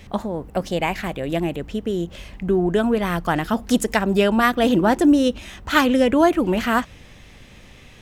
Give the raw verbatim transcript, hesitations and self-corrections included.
โอ้โหโอเคได้ค่ะเดี๋ยวยังไงเดี๋ยวพี่ไปดูเรื่องเวลาก่อนนะคะกิจกรรมเยอะมากเลยเห็นว่าจะมีพายเรือด้วยถูกไหมคะ